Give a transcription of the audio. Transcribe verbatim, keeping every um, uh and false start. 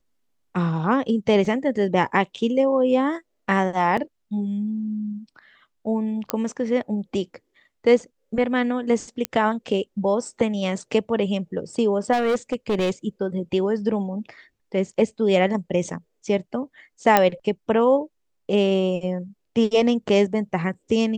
Ah, interesante. Entonces, vea, aquí le voy a, a dar un, un, ¿cómo es que se dice? Un tic. Entonces, mi hermano le explicaban que vos tenías que, por ejemplo, si vos sabes que querés y tu objetivo es Drummond, entonces estudiar a la empresa, ¿cierto? Saber qué pro eh, tienen, qué desventajas tienen